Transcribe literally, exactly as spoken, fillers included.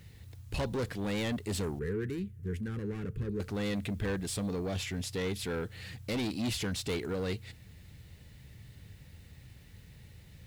Public land is a rarity. There's not a lot of public land compared to some of the western states or any eastern state really.